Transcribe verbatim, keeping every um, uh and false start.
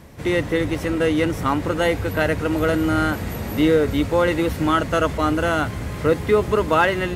ಅಂತ ಹೇಳಿಕಿಸಿಂದ ಏನು ಸಾಂಪ್ರದಾಯಿಕ ಕಾರ್ಯಕ್ರಮಗಳನ್ನು ದೀಪಾವಳಿ ದಿವಸ ಮಾಡ್ತಾರಪ್ಪ ಅಂದ್ರೆ ಪ್ರತಿಯೊಬ್ಬರು ಬಾಳಿನಲ್ಲಿ